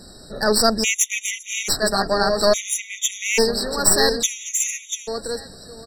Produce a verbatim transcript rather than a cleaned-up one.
é, os ambientes, laboratórios, e uma série de outras